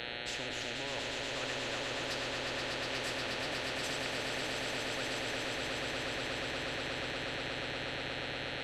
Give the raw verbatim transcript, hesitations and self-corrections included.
sont morts par les moulins.